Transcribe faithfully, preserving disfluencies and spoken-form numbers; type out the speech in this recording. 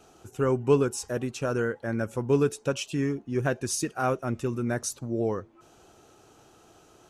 throw bullets at each other, and if a bullet touched you, you had to sit out until the next war.